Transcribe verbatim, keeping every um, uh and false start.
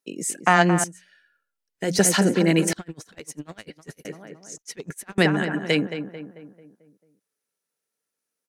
and there just hasn't been any time or space in life to, to examine that and think,